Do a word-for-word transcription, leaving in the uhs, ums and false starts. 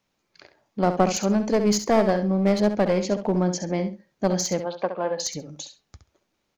La persona entrevistada només apareix al començament de les seves declaracions.